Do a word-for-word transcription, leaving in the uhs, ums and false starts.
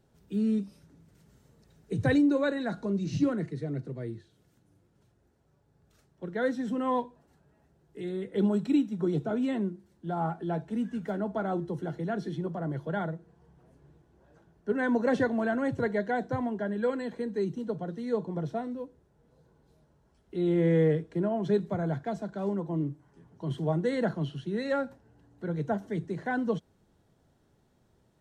Y está lindo ver en las condiciones que sea nuestro país. Porque a veces uno eh, es muy crítico y está bien la, la crítica no para autoflagelarse, sino para mejorar. Pero una democracia como la nuestra, que acá estamos en Canelones, gente de distintos partidos conversando, eh, que no vamos a ir para las casas cada uno con, con sus banderas, con sus ideas, pero que está festejando